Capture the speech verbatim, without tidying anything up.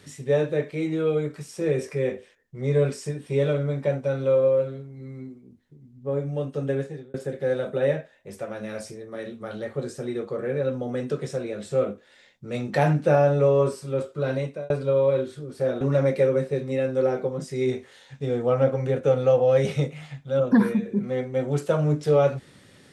Felicidad de aquello, yo qué sé, es que miro el ci- cielo, a mí me encantan los... mm, Voy un montón de veces vivo cerca de la playa. Esta mañana, sin ir más más lejos, he salido a correr al momento que salía el sol. Me encantan los, los planetas, lo, el- o sea, la luna me quedo a veces mirándola como si, digo, igual me convierto en lobo ahí. No, que me, me gusta mucho